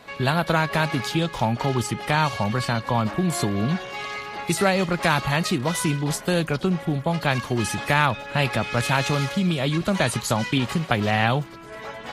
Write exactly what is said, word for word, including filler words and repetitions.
หลังอัตราการติดเชื้อของโควิด สิบเก้า ของประชากรพุ่งสูงอิสราเอลประกาศแผนฉีดวัคซีนบูสเตอร์กระตุ้นภูมิป้องกันโควิด สิบเก้า ให้กับประชาชนที่มีอายุตั้งแต่สิบสองปีขึ้นไปแล้ว